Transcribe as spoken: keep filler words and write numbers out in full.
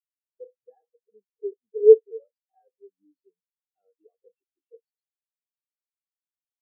But that's an important goal for us as we're using uh, the authentic resources.